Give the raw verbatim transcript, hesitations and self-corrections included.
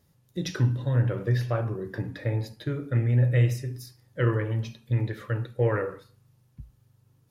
Each component of this library contains two amino acids arranged in different orders.